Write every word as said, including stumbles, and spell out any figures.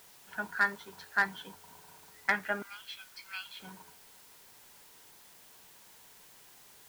from country to country, and from nation to nation.